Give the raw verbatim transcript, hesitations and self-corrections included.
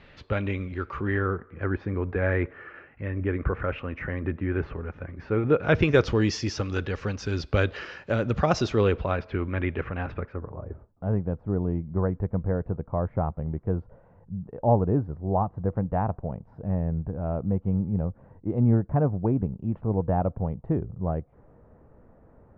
spending your career every single day and getting professionally trained to do this sort of thing. So the, I think that's where you see some of the differences, but uh, the process really applies to many different aspects of our life. I think that's really great to compare it to the car shopping, because all it is is lots of different data points and uh, making, you know, and you're kind of weighting each little data point too. Like,